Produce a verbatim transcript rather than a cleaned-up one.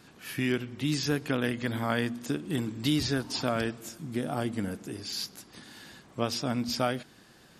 für diese Gelegenheit in dieser Zeit geeignet ist. Was ein Zeichen